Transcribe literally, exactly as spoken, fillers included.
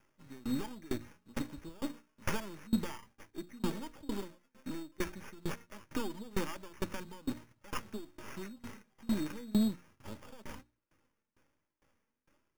de langue d'écouteur, Zanzibar. Et puis nous retrouvons le percussionniste Erto Moreira dans cet album Erto Free qui est réuni entre autres